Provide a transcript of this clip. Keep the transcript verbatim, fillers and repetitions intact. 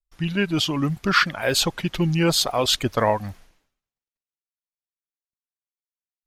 Spiele des olympischen Eishockeyturniers ausgetragen.